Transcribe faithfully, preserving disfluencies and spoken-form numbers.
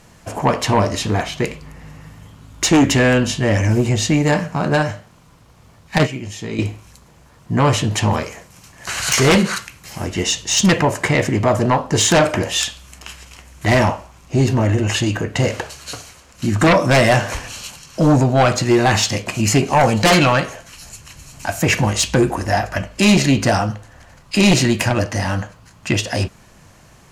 quite tight, this elastic. Two turns there, you can see that like that. As you can see, nice and tight. Then I just snip off carefully above the knot the surplus. Now here's my little secret tip. You've got there all the white of the elastic. You think, oh, in daylight a fish might spook with that, but easily done, easily coloured down. Just a